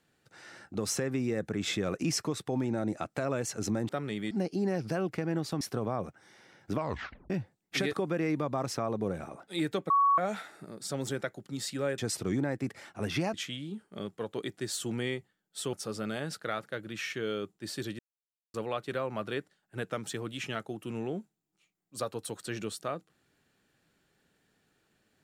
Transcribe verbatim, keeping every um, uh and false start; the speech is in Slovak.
Do Seville prišiel Isco spomínaný a Teles z Manchesteru. Iné veľké meno som stroval. Zval. Eh, všetko je... berie iba Barca alebo Real. Je to p***a. Samozřejmě ta kupní síla je Manchester United, ale žiadčí, proto i ty sumy jsou odsazené. Zkrátka, když ty si ředitel zavolá ti Real Madrid, hned tam přihodíš nějakou tu nulu za to, co chceš dostat.